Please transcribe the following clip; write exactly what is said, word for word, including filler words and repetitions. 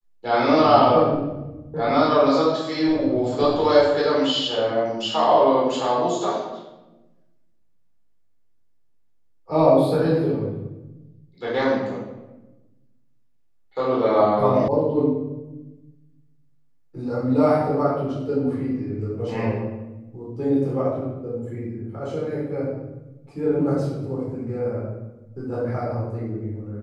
يعني انا فاهم. يعني انا لو نزلت فيه وفضلت واقف كده مش مش هقع مش هغوص تحت. اه مستحيل تغرق. ده جامد ده. حلو ده. آه برضو الأملاح تبعته جدا مفيدة مم. للبشرة، والطينة تبعته جدا مفيدة، فعشان هيك كثير الناس بتروح تلقاها تدهن حالها طينة بيه هناك.